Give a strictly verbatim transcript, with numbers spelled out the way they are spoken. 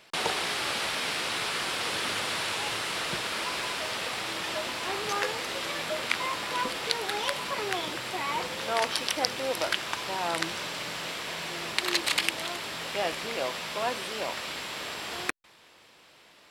No, she can't do it, but, um, yeah, Zio. Go ahead, Zio.